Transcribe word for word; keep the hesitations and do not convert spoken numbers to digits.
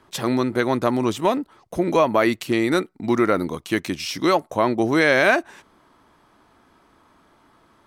장문 백 원, 단문 오십 원, 콩과 마이케이는 무료라는 거 기억해 주시고요. 광고 후에